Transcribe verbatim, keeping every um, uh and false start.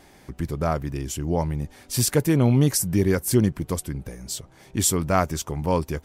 Colpito Davide e i suoi uomini, si scatena un mix di reazioni piuttosto intenso. I soldati, sconvolti,